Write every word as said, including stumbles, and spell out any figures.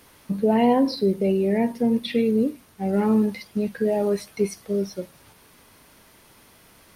Compliance with the Euratom Treaty around nuclear waste disposal.